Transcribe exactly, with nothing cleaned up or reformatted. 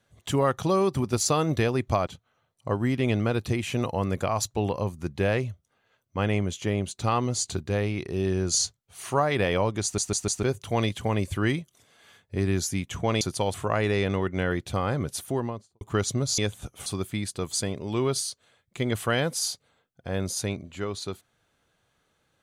To our Clothed with the Sun Daily Pot, our reading and meditation on the Gospel of the day. My name is James Thomas. Today is Friday, August the fifth, twenty twenty-three. It is the twentieth. It's all Friday in Ordinary Time. It's four months till Christmas, so the feast of Saint Louis, King of France, and Saint Joseph.